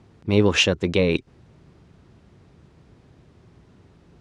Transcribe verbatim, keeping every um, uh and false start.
Mabel shut the gate.